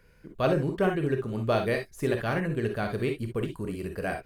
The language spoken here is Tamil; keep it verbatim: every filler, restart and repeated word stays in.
பல நூற்றாண்டுகளுக்கு முன்பாக சில காரணங்களுக்காகவே இப்படி கூறியிருக்கிறார்.